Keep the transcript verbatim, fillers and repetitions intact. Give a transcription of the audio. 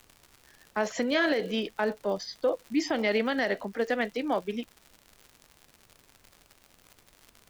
Al segnale di "al posto" bisogna rimanere completamente immobili